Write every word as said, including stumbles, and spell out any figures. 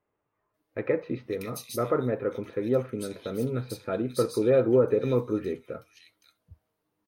Aquest sistema va permetre aconseguir el finançament necessari per poder dur a terme el projecte.